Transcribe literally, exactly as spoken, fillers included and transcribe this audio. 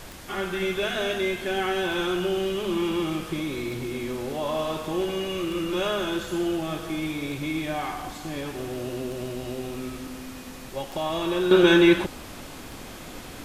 ذلك عام فيه يغاث الناس وفيه يعصرون. وقال الملك